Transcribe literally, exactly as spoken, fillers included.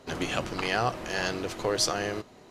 to be helping me out, and of course I am